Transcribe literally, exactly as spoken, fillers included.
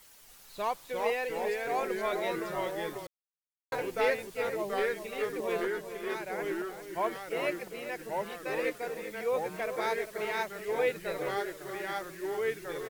Software install भ गेल छै उद्देश्य के बहुत क्लिक होय कारण हम एक दिनक भीतर एकर उपयोग करबाक प्रयास छोड़ि देबाक प्रयास छोड़ि देब।